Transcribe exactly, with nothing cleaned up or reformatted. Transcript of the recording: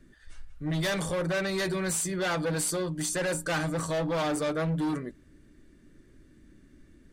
میگن خوردن یه دونه سیب اول صبح بیشتر از قهوه خواب و از آدم دور میکنه.